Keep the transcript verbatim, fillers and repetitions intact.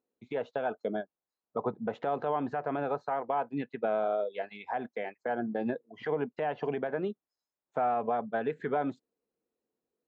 فيها اشتغل كمان. فكنت بشتغل طبعا من الساعه تمانية لغايه الساعه اربعة، الدنيا بتبقى يعني هلكه يعني فعلا، لأن- والشغل بتاعي شغل بدني، فبلف بقى من